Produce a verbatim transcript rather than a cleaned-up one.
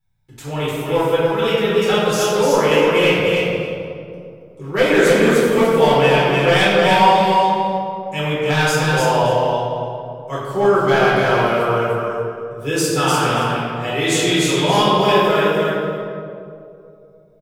twenty-four, but really didn't tell the story of the game. The Raiders moved football, man. We ran the ball and we passed the ball. Our quarterback, however, this time had issues along with